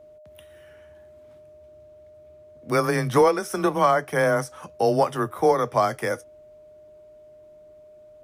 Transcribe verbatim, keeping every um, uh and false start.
Whether you enjoy listening to podcasts or want to record a podcast,